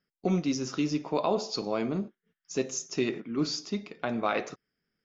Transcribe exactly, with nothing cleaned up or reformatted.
Um dieses Risiko auszuräumen, setzte Lustig ein weiteres